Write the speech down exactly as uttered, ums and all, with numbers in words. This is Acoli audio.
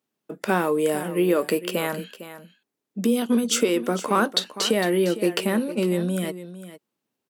par wiye aryo keken byek me cwer bakot tye aryo keken i wi meja